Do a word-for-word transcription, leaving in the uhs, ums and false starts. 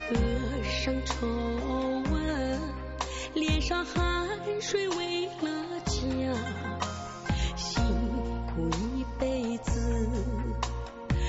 额上皱纹，脸上汗水为了家，辛苦一辈子